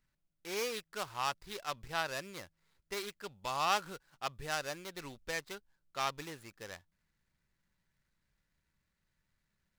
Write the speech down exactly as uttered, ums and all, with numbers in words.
एह् इक हाथी अभयारण्य ते इक बाघ अभयारण्य दे रूपै च काबले-जिकर ऐ।